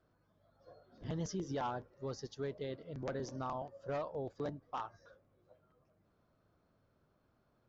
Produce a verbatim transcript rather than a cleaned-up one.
Hennessy's yard was situated in what is now Frere O'Flynn Park.